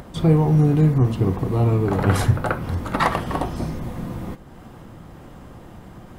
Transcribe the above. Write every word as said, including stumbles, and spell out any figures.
I'll tell you what I'm going to do, I'm just going to put that over there.